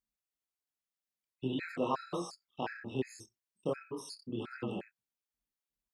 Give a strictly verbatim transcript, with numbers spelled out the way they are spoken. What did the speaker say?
He left the house and his servants behind him.